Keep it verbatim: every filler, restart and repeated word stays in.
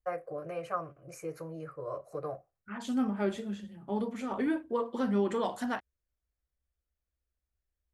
在国内上一些综艺和活动。啊，真的吗？还有这个事情，哦我都不知道，因为我我感觉我就老看到